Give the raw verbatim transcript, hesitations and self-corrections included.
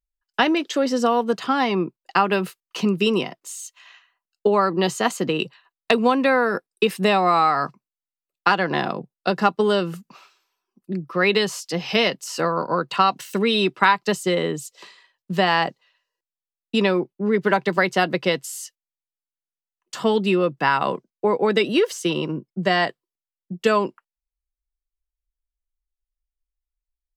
I make choices all the time out of convenience or necessity. I wonder if there are, I don't know, a couple of greatest hits or, or top three practices that, you know, reproductive rights advocates told you about or, or that you've seen that don't